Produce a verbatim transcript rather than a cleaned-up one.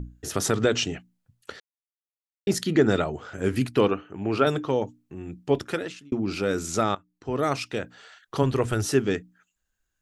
Państwa serdecznie. Ukraiński generał Wiktor Murzenko podkreślił, że za porażkę kontrofensywy